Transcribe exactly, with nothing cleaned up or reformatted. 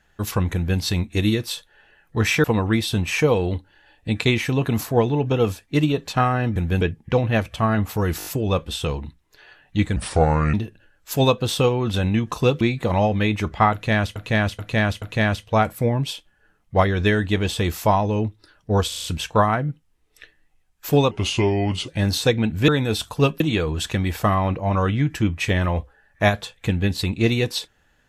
from Convincing Idiots. We're sharing from a recent show in case you're looking for a little bit of idiot time but don't have time for a full episode. You can find full episodes and new clips week on all major podcast, podcast, podcast, podcast platforms. While you're there, give us a follow or subscribe. Full episodes and segment during this clip videos can be found on our YouTube channel at Convincing Idiots.